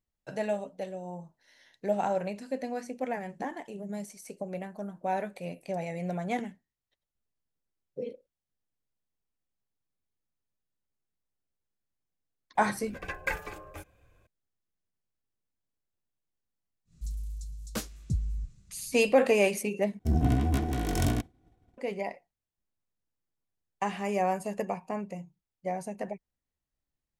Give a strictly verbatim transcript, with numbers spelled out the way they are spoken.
de los, de los, los adornitos que tengo así por la ventana y vos me decís si combinan con los cuadros que, que vaya viendo mañana. Ah, sí. Sí, porque ya hiciste. Porque ya, ajá, ya avanzaste bastante. Ya avanzaste bastante.